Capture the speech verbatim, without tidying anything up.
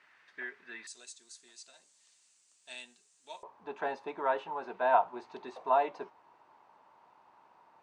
the celestial sphere state. And what the Transfiguration was about was to display to